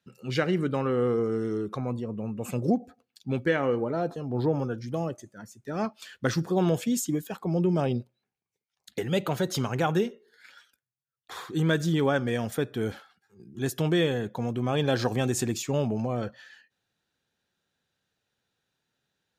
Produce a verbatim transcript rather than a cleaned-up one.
j'arrive dans le, comment dire, dans, dans son groupe. Mon père, euh, voilà, tiens, bonjour, mon adjudant, et cetera, et cetera. Bah, je vous présente mon fils, il veut faire commando marine. Et le mec, en fait, il m'a regardé. Pff, il m'a dit, ouais, mais en fait, euh, laisse tomber, commando marine. Là, je reviens des sélections. Bon, moi.